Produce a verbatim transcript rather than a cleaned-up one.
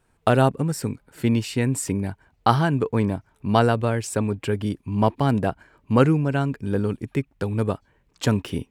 Arab ꯑꯃꯁꯨꯡ ꯐꯤꯅꯤꯁꯤꯌꯟꯁꯤꯡꯅ ꯑꯍꯥꯟꯕ ꯑꯣꯏꯅ ꯃꯂꯕꯥꯔ ꯁꯃꯨꯗ꯭ꯔꯒꯤ ꯃꯄꯥꯟꯗ ꯃꯔꯨ ꯃꯔꯥꯡ ꯂꯂꯣꯜ ꯏꯇꯤꯛ ꯇꯧꯅꯕ ꯆꯪꯈꯤ꯫